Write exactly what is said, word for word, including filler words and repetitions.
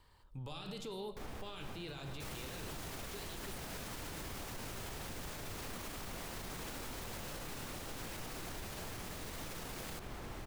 बाद च ओह् भारती राज्य केरल